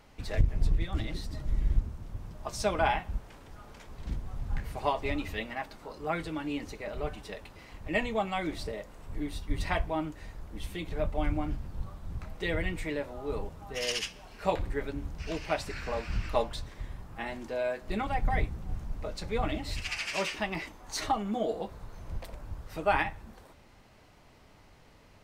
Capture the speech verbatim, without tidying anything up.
And to be honest, I'd sell that for hardly anything and have to put loads of money in to get a Logitech. And anyone knows that who's, who's had one, who's thinking about buying one, they're an entry level wheel. They're cog driven, all plastic cogs, and uh, they're not that great. But to be honest, I was paying a ton more for that